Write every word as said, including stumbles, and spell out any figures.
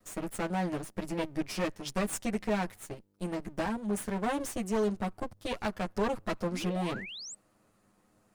рационально распределять бюджет, ждать скидок и акций. Иногда мы срываемся и делаем покупки, о которых потом жалеем.